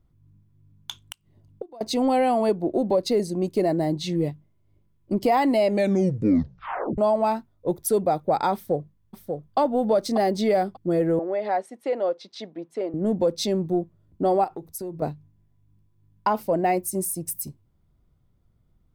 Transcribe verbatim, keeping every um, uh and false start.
Ụbọchị Nnwereonwe bụ ụbọchị ezumike na Naịjirịa nke a na-eme n'ọnwa Ọktoba kwa afọ. Ọ bụ ụbọchị Naịjirịa nwere onwe ha site n'ọchịchị Britain n'ụbọchị mbụ n'ọnwa Ọktoba, afọ nineteen sixty.